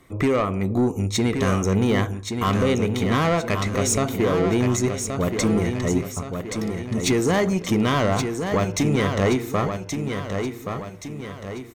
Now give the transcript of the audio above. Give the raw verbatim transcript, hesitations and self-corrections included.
mpira wa miguu nchini Tanzania ambaye ni kinara katika safu ya ulinzi wa timu ya taifa. Mchezaji kinara wa timu ya taifa